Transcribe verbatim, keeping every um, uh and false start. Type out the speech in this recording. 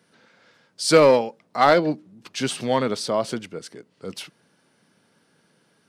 So I w- just wanted a sausage biscuit. That's